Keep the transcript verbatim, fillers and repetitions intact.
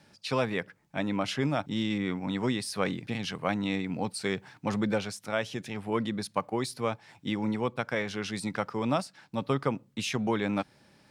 человек, а не машина, и у него есть свои переживания, эмоции, может быть, даже страхи, тревоги, беспокойства, и у него такая же жизнь, как и у нас, но только еще более